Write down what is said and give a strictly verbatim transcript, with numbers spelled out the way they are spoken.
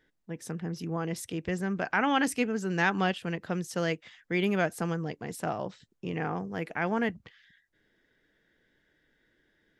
like sometimes you want escapism, but I don't want escapism that much when it comes to like reading about someone like myself, you know, like I want to